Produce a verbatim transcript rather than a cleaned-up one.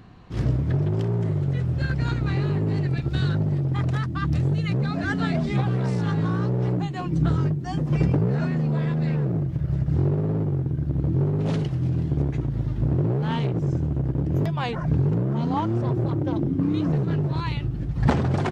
still got in my head and my mouth. I've seen it coming. I'm like, shut up. I don't talk. That's really good. Nice. My, my lock's all fucked up. Pieces went flying.